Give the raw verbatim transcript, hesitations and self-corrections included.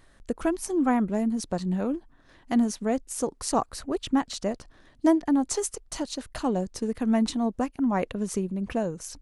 The crimson rambler in his buttonhole, and his red silk socks, which matched it, lent an artistic touch of colour to the conventional black and white of his evening clothes.